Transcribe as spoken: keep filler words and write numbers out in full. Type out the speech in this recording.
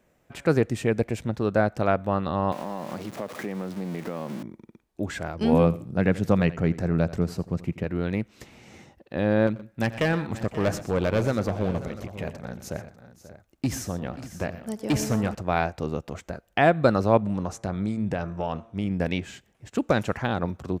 Csak azért is érdekes, mert tudod, általában a, a hip-hop krém az mindig a u es á-ból, mm. legalábbis az amerikai területről szokott kikerülni. Nekem, most akkor leszpoilerezem, ez a hónap egyik kedvence. Iszonyat, de nagyon iszonyat jó. Változatos. Tehát ebben az albumon aztán minden van, minden is. És csupán csak három